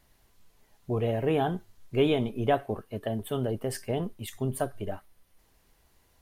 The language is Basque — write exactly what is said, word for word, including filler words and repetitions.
Gure herrian gehien irakur eta entzun daitezkeen hizkuntzak dira.